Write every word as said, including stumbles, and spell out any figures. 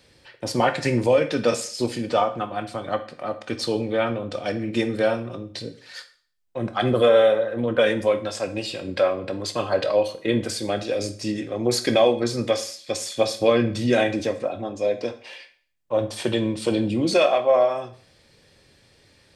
Das Marketing wollte, dass so viele Daten am Anfang ab, abgezogen werden und eingegeben werden und, und andere im Unternehmen wollten das halt nicht. Und da, da muss man halt auch eben, deswegen meinte ich, also die, man muss genau wissen, was, was, was wollen die eigentlich auf der anderen Seite. Und für den, für den User aber.